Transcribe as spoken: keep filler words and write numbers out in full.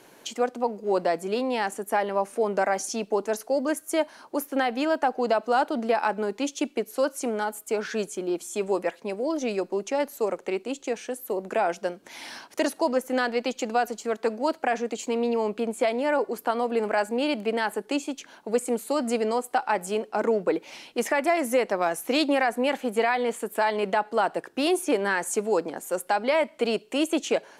две тысячи четвёртого года отделение Социального фонда России по Тверской области установило такую доплату для тысячи пятисот семнадцати жителей. Всего Верхневолжья ее получают сорок три тысячи шестьсот граждан. В Тверской области на две тысячи двадцать четвёртый год прожиточный минимум пенсионера установлен в размере двенадцать тысяч восемьсот девяносто один рубль. Исходя из этого, средний размер федеральной социальной доплаты к пенсии на сегодня составляет три тысячи